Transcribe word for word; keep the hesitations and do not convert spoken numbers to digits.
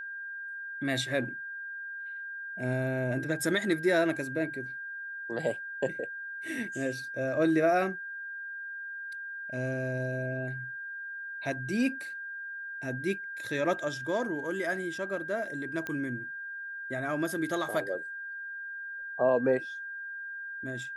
ماشي حلو. آه، انت هتسامحني في دي، انا كسبان كده. ماشي. ماشي. آه، قول لي بقى. آه، هديك هديك خيارات اشجار، وقول لي انهي شجر ده اللي بناكل منه، يعني او مثلا بيطلع صعبة فاكهة. دي. اه ماشي. ماشي.